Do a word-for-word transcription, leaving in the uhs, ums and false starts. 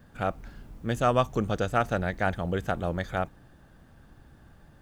ครับไม่ทราบว่าคุณพอจะทราบสถานการณ์ของบริษัทเราไหมครับ